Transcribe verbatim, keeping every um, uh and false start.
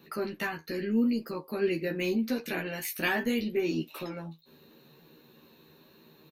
Il contatto è l'unico collegamento tra la strada e il veicolo.